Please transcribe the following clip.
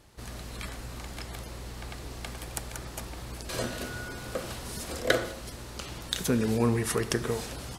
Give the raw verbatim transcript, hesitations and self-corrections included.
Ito yung one way for it to go.